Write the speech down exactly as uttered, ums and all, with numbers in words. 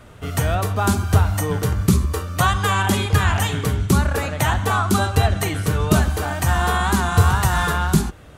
Depan panggung menari-nari, mereka tak mengerti suasana.